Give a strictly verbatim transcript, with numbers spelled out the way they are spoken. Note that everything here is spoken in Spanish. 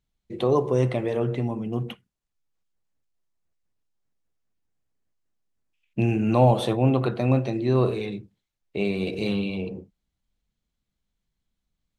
todo puede cambiar a último minuto. No, según lo que tengo entendido, el, eh, eh,